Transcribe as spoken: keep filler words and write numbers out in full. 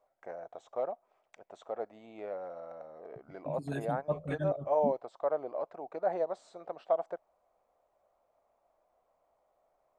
تذكرة. التذكرة دي آه، للقطر زي في يعني القطر وكده، يعني. اه تذكرة للقطر وكده، هي بس انت مش هتعرف